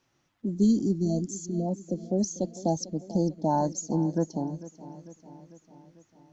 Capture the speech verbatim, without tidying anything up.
The events marked the first successful cave dives in Britain.